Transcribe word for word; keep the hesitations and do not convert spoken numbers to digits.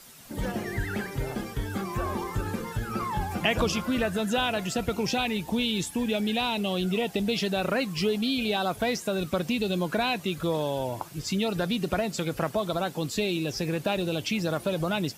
Eccoci qui la Zanzara, Giuseppe Cruciani qui in studio a Milano, in diretta invece da Reggio Emilia alla festa del Partito Democratico. Il signor David Parenzo che fra poco avrà con sé il segretario della C I S A Raffaele Bonanni.